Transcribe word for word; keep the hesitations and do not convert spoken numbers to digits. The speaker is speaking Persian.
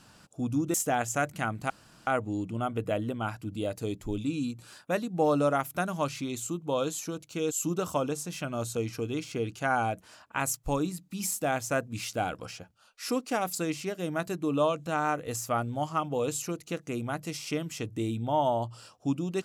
حدود سی درصد کمتر بود، اونم به دلیل محدودیت‌های تولید، ولی بالا رفتن حاشیه سود باعث شد که سود خالص شناسایی شده شرکت از پاییز بیست درصد بیشتر باشه. شوک افزایشی قیمت دلار در اسفند ماه هم باعث شد که قیمت شمش دی ماه حدود